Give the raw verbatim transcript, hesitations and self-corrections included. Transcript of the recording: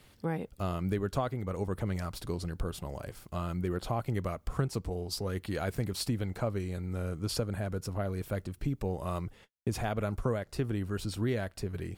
Right. Um, they were talking about overcoming obstacles in your personal life. Um, they were talking about principles. Like I think of Stephen Covey and the, the Seven Habits of Highly Effective People, um, his habit on proactivity versus reactivity.